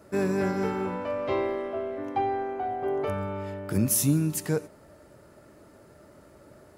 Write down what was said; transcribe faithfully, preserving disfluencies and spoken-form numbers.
Când simt că